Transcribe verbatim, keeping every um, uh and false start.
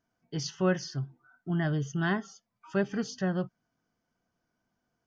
esfuerzo, una vez más, fue frustrado.